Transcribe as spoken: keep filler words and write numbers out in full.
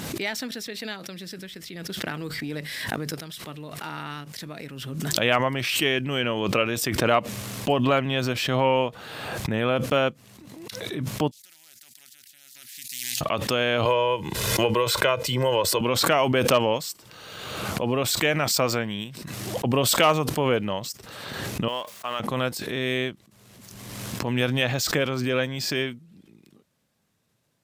Já jsem přesvědčená o tom, že si to šetří na tu správnou chvíli, aby to tam spadlo a třeba i rozhodne. A já mám ještě jednu jinou tradici, která podle mě ze všeho nejlépe podtrhuje to, proč je Třinec lepší tým. A to je jeho obrovská týmovost, obrovská obětavost, obrovské nasazení, obrovská zodpovědnost. No a nakonec i poměrně hezké rozdělení si